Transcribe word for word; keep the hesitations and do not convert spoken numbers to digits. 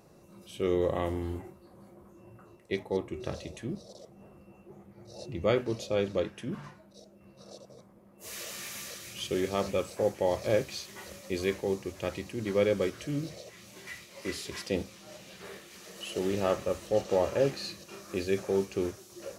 So um equal to thirty-two. Divide both sides by two. So you have that four power x is equal to thirty-two divided by two is sixteen. So we have that four power x is equal to